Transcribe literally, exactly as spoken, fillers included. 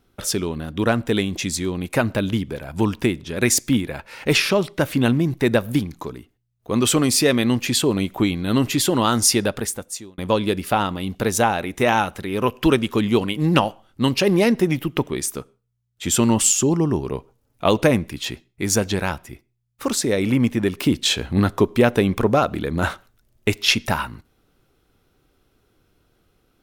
Barcellona, durante le incisioni, canta libera, volteggia, respira, è sciolta finalmente da vincoli. Quando sono insieme non ci sono i Queen, non ci sono ansie da prestazione, voglia di fama, impresari, teatri, rotture di coglioni. No, non c'è niente di tutto questo. Ci sono solo loro, autentici, esagerati. Forse ai limiti del kitsch, un'accoppiata improbabile, ma eccitante.